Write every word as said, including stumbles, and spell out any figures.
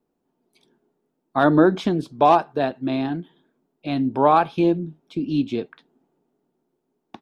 Our merchants bought that man, and brought him to Egypt.